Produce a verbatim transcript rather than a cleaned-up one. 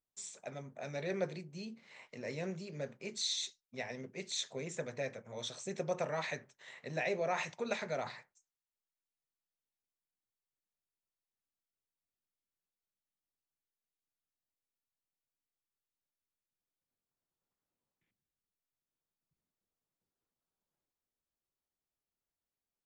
بص، انا انا ريال مدريد دي الايام دي ما بقتش يعني ما بقتش كويسه بتاتا. هو شخصيه البطل راحت، اللعيبه راحت، كل حاجه راحت.